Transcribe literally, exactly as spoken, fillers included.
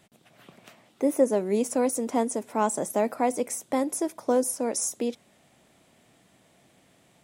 This is a resource-intensive process that requires expensive closed-source speech